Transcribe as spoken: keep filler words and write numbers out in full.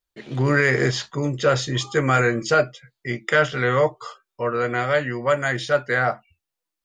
Gure hezkuntza sistemarentzat ikasleok ordenagailu bana izatea.